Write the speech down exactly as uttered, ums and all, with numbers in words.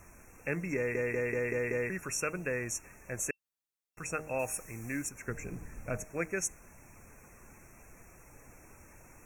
N B A free for seven days and save percent off a new subscription. That's Blinkist.